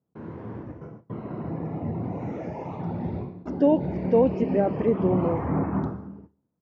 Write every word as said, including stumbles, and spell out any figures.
Кто кто тебя придумал?